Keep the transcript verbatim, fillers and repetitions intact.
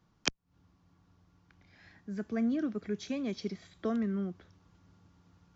запланируй выключение через сто минут